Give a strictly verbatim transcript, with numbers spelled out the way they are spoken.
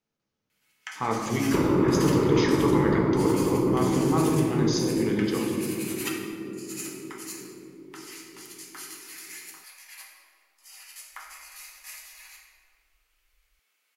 Hardwick è stato cresciuto come cattolico, ma ha affermato di non essere più religioso.